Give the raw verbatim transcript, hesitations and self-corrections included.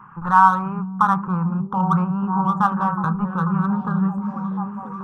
grave para que mi pobre hijo salga de esta situación. Entonces,